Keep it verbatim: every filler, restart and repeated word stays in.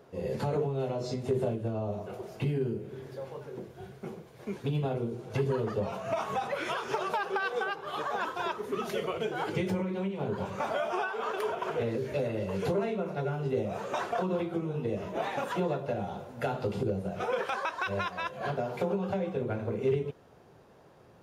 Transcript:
カルボナーラシンセサイザー龍ミニマルデトロイトデトロイトミニマルか、えーえー、トライバルな感じで踊り狂うんで、よかったらガッと来てください、えー、なんか曲のタイトルがね、これエレピ